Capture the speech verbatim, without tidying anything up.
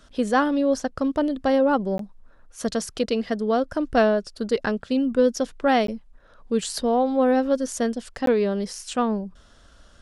His army was accompanied by a rabble, such as Keating had well compared to the unclean birds of prey, which swarm wherever the scent of carrion is strong.